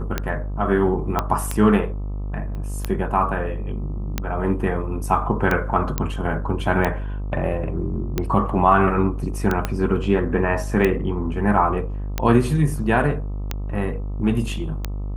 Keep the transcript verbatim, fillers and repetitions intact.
perché avevo una passione eh, sfegatata e veramente un sacco per quanto concerne, concerne eh, il corpo umano, la nutrizione, la fisiologia, il benessere in generale. Ho deciso di studiare eh, medicina.